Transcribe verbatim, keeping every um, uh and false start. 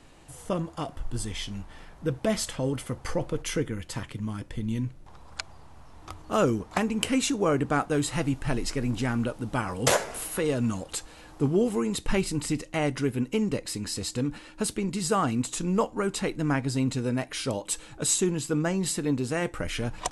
Thumb up position. The best hold for a proper trigger attack in my opinion. Oh, and in case you're worried about those heavy pellets getting jammed up the barrel, fear not. The Wolverine's patented air-driven indexing system has been designed to not rotate the magazine to the next shot as soon as the main cylinder's air pressure